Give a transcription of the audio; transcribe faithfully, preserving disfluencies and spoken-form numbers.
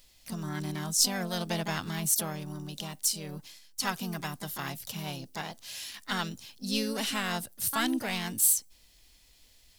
Come on, and I'll share a little bit about my story when we get to talking about the five K. But um, you have fun grants